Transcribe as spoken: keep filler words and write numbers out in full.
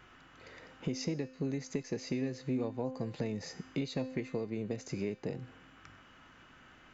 He said the police takes a serious view of all complaints, each of which will be investigated.